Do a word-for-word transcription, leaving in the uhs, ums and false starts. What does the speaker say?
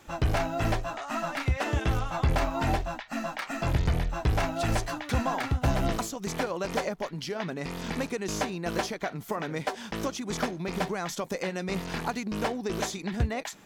I saw this girl at the airport in Germany, making a scene at the checkout in front of me. Thought she was cool, making ground, stop the enemy. I didn't know they were seating her next.